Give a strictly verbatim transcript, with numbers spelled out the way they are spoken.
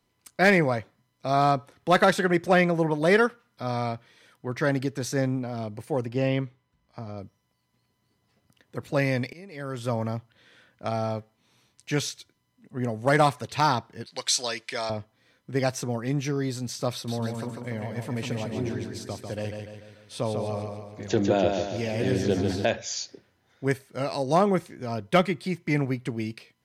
Anyway, uh, Blackhawks are going to be playing a little bit later. Uh, we're trying to get this in uh, before the game. Uh, they're playing in Arizona. Uh, just, you know, right off the top, it looks like uh, they got some more injuries and stuff, some more, some more info, you know, information about injuries and stuff today. So, uh, it's a mess. Yeah, it is a mess. With uh, along with uh, Duncan Keith being week to week,